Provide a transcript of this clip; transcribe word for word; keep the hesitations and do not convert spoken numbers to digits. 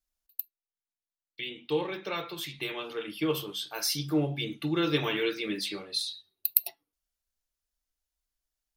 Pintó retratos y temas religiosos, así como pinturas de mayores dimensiones.